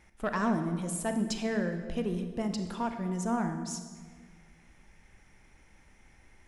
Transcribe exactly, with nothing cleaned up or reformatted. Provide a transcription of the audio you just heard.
for Alan in his sudden terror and pity had bent and caught her in his arms.